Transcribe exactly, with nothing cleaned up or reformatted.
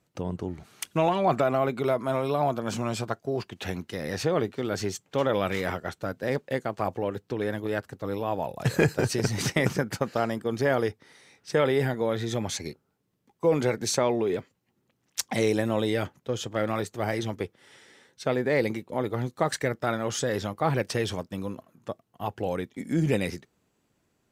tuo on tullut? No lauantaina oli kyllä, meillä oli lauantaina semmoinen sata kuusikymmentä henkeä ja se oli kyllä siis todella riehakasta, että ekat aplodit tuli ennen kuin jätkät oli lavalla. Että siis, se, se, tota, niin kuin se, oli, se oli ihan kuin olisi isommassakin konsertissa ollut ja eilen oli ja toissapäivänä oli sitten vähän isompi. Sä olit eilenkin, oliko nyt kaksi kertaa ne nousi seisoon, kahdet seisovat niin kuin aplodit, yhden esit